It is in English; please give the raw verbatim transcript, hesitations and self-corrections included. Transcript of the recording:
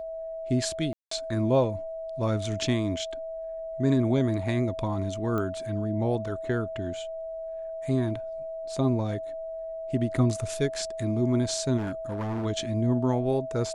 He speaks, and lo, lives are changed. Men and women hang upon his words and remold their characters. And, sun-like, he becomes the fixed and luminous center around which innumerable destinies